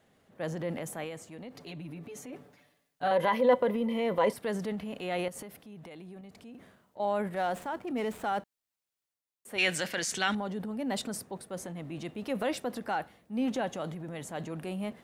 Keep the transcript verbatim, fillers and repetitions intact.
President S I S unit A B V P से, राहिला परवीन है, वाइस प्रेसिडेंट हैं ए आई एस एफ की दिल्ली यूनिट की, और साथ ही मेरे साथ सैयद ज़फ़र इस्लाम मौजूद होंगे, नेशनल स्पोक्स पर्सन है बीजेपी के। वरिष्ठ पत्रकार नीरजा चौधरी भी मेरे साथ जुड़ गई हैं।